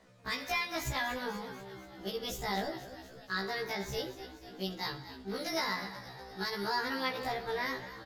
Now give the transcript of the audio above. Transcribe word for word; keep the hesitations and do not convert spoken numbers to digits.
పంచాంగ శ్రవణం వినిపిస్తారు, అందరం కలిసి విందాం. ముందుగా మన మోహన్ వాణి తరపున